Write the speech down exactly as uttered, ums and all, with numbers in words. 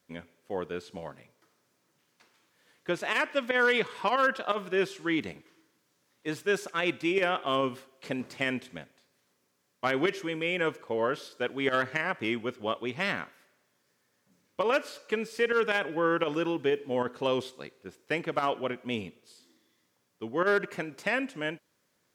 for this morning. Because at the very heart of this reading is this idea of contentment, by which we mean, of course, that we are happy with what we have. But let's consider that word a little bit more closely to think about what it means. The word contentment